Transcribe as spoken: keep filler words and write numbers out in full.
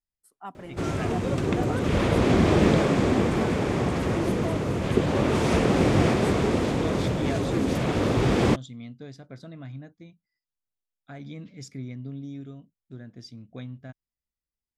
aprender. Conocimiento de esa persona. Imagínate alguien escribiendo un libro durante cincuenta